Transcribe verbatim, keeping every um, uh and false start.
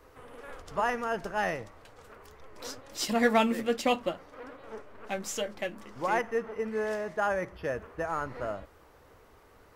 zwei mal drei. Should I run for the chopper? I'm so tempted. Write it in the direct chat, the answer.